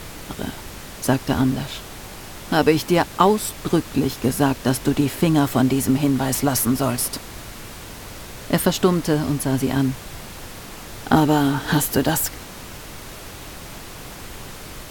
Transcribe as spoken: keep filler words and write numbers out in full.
sagte Anders. Habe ich dir ausdrücklich gesagt, dass du die Finger von diesem Hinweis lassen sollst? Er verstummte und sah sie an. Aber hast du das